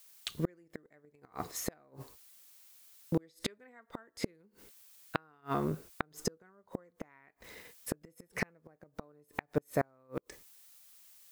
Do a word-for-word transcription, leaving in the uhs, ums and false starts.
really threw everything off. So we're still going to have part two. Um, I'm still going to record that. So this is kind of like a bonus episode